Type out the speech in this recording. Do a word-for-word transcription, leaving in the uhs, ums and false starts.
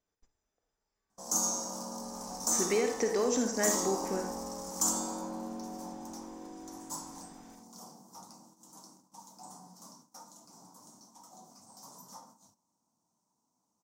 Сбер, ты должен знать буквы.